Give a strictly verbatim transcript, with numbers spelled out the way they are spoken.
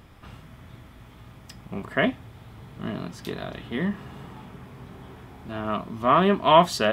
Okay. Alright, let's get out of here. Now, volume offset